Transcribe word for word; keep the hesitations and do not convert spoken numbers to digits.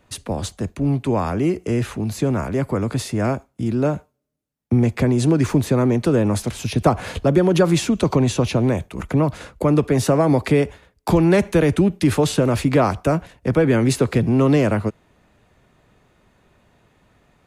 risposte puntuali e funzionali a quello che sia il meccanismo di funzionamento delle nostre società. L'abbiamo già vissuto con i social network, no? Quando pensavamo che connettere tutti fosse una figata e poi abbiamo visto che non era così.